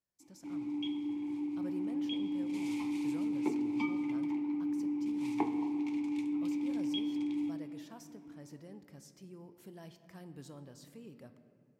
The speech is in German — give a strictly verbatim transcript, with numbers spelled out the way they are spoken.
das an. Aber die Menschen in Peru, besonders im Hochland, akzeptieren sie. Aus ihrer Sicht war der geschasste Präsident Castillo vielleicht kein besonders fähiger